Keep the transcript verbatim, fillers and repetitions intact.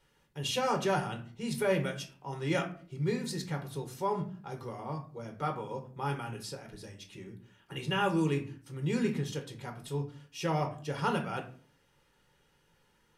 And Shah Jahan, he's very much on the up. He moves his capital from Agra, where Babur, my man, had set up his H Q, and he's now ruling from a newly constructed capital, Shah Jahanabad,